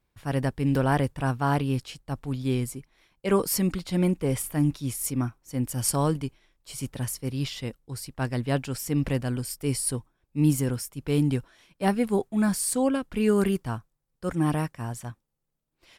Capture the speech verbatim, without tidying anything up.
fare da pendolare tra varie città pugliesi. Ero semplicemente stanchissima, senza soldi, ci si trasferisce o si paga il viaggio sempre dallo stesso misero stipendio e avevo una sola priorità: tornare a casa.